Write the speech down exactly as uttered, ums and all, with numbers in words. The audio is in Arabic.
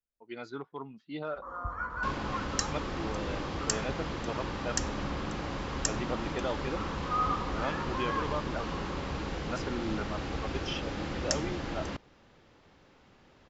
وبينزّلوا فورم فيها اسمك وبياناتك واتدرّبت كام تدريب قبل كده أو كده، تمام، وبيعملوا بقى من الأول. الناس اللي ما اتدرّبتش قبل كده أوي لأ.